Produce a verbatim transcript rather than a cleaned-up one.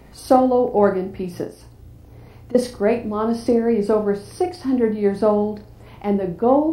solo organ pieces. This great monastery is over six hundred years old, and the gold